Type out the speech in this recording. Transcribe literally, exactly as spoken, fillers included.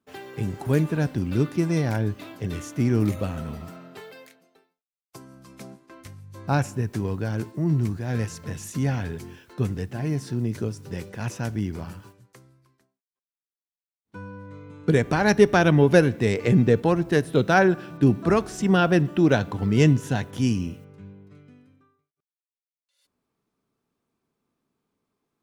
Encuentra tu look ideal en estilo urbano. Haz de tu hogar un lugar especial con detalles únicos de Casa Viva. Prepárate para moverte en Deportes Total. Tu próxima aventura comienza aquí.